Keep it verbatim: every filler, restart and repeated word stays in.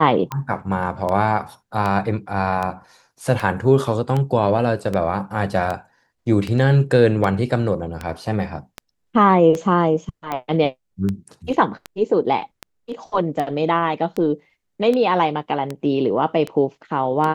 ช่ต้องกลับมาเพราะว่าอ่าเอ็มอ่าสถานทูตเขาก็ต้องกลัวว่าเราจะแบบว่าอาจจะอยู่ที่นั่นเกินวันที่กำหนดแล้วนะครับใช่ไหมครับใช่ใช่ใช่อันเนี้ยอืมที่สำคัญที่สุดแหละที่คนจะไม่ได้ก็คือไม่มีอะไรมาการันตีหรือว่าไปพูฟเขาว่า